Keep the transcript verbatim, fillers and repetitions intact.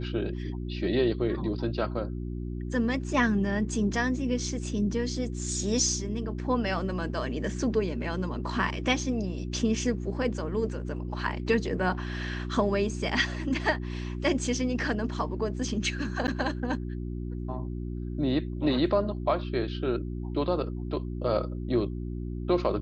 是血液也会流程加快。怎么讲呢？紧张这个事情，就是其实那个坡没有那么陡，你的速度也没有那么快，但是你平时不会走路走这么快，就觉得很危险。但但其实你可能跑不过自行车。哦，你你一般的滑雪是多大的多呃有多少的